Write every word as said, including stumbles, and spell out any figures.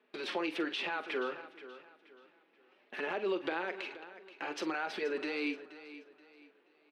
the twenty-third chapter, and I had to look back. I had someone ask me the other day,